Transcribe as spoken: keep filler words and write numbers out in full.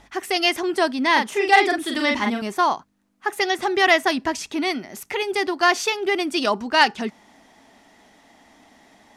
학생의 성적이나 출결 점수 등을 반영해서 학생을 선별해서 입학시키는 스크린 제도가 시행되는지 여부가 결